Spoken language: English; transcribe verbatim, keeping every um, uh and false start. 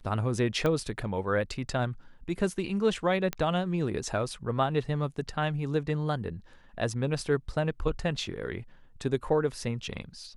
Don Jose chose to come over at tea time because the English rite at Donna Amelia's house reminded him of the time he lived in London as minister plenipotentiary to the court of Saint James.